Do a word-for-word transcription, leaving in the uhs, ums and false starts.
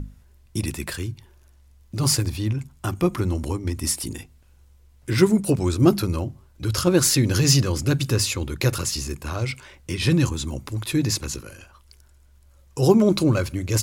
Il est écrit « Dans cette ville, un peuple nombreux m'est destiné ». Je vous propose maintenant de traverser une résidence d'habitation de quatre à six étages et généreusement ponctuée d'espaces verts. Remontons l'avenue Gaspard